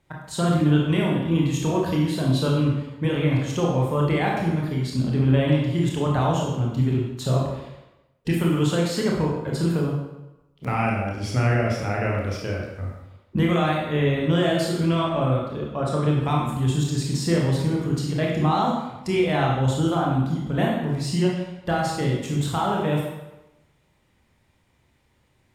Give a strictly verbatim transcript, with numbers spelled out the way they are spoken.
så har de nævnt, at en af de store kriser, sådan med regeringen skal stå overfor, det er klimakrisen, og det vil være en af de helt store dagsordener, de vil tage op. Det føler du så ikke sikker på, at tilfældet? Nej, nej, de snakker og snakker, hvad der sker. Ja. Nikolaj, øh, noget jeg altid ynder at, at tage op i det program, fordi jeg synes, det skitserer vores klimapolitik rigtig meget, det er vores vedvarende energi på land, hvor vi siger, der skal tyve tredive være